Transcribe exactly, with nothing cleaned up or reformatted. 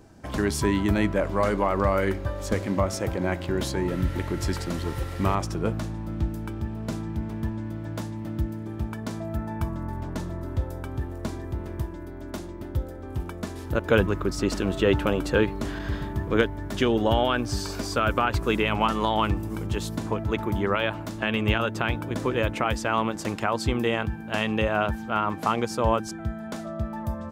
Accuracy, you need that row by row, second by second accuracy, and Liquid Systems have mastered it. I've got a Liquid Systems G twenty-two. We've got dual lines, so basically down one line we just put liquid urea, and in the other tank we put our trace elements and calcium down and our um, fungicides.